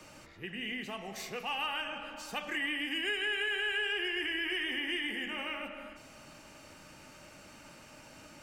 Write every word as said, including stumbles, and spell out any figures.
J'ai mis à mon cheval Sabrine.